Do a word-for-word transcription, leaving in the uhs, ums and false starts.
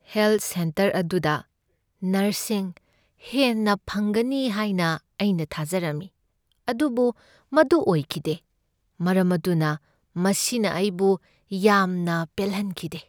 Health centre ꯑꯗꯨꯗ ꯅꯔꯁꯁꯤꯡ ꯍꯦꯟꯅ ꯐꯪꯒꯅꯤ ꯍꯥꯏꯅ ꯑꯩꯅ ꯊꯥꯖꯔꯝꯃꯤ, ꯑꯗꯨꯕꯨ ꯃꯗꯨ ꯑꯣꯏꯈꯤꯗꯦ, ꯃꯔꯝ ꯑꯗꯨꯅ ꯃꯁꯤꯅ ꯑꯩꯕꯨ ꯌꯥꯝꯅ ꯄꯦꯜꯍꯟꯈꯤꯗꯦ꯫